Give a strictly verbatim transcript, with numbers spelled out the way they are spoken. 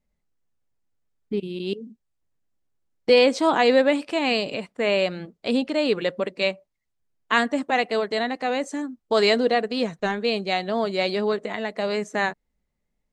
Sí. De hecho, hay bebés que este, es increíble porque antes para que voltearan la cabeza podían durar días también, ya no, ya ellos voltean la cabeza